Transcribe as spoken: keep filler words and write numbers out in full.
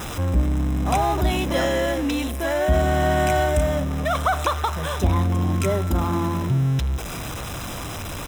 Ombre de mille feux. Regardons devant.